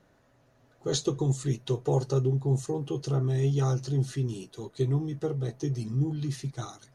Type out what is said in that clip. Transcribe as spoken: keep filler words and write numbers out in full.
Questo conflitto porta ad un confronto tra me e gli altri infinito, che non mi permette di nullificare.